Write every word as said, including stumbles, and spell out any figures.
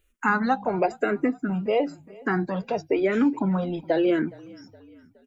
Habla con bastante fluidez tanto el castellano como el italiano.